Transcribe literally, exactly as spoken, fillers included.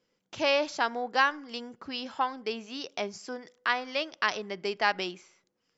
K Shanmugam Lim Quee Hong Daisy and Soon Ai Ling are in the database